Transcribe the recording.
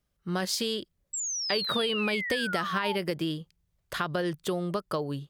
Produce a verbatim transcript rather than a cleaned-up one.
ꯃꯁꯤ ꯑꯩꯈꯣꯏ ꯃꯩꯇꯩꯗ ꯍꯥꯏꯔꯒꯗꯤ ꯊꯥꯕꯜ ꯆꯣꯡꯕ ꯀꯧꯢ꯫